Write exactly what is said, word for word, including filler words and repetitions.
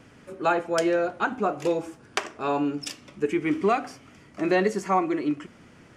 live wire, unplug both um, the three pin plugs, and then this is how I'm going to include